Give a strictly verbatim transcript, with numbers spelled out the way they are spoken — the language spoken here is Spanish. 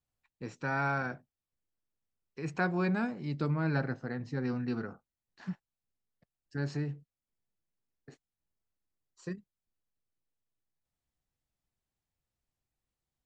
Está, está buena y toma la referencia de un libro. Sí, sí, sí,